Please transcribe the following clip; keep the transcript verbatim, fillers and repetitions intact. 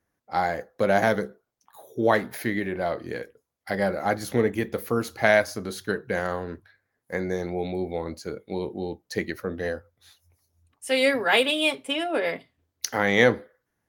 I but I haven't quite figured it out yet. I got I just want to get the first pass of the script down, and then we'll move on to we'll we'll take it from there. So you're writing it too, or? I am.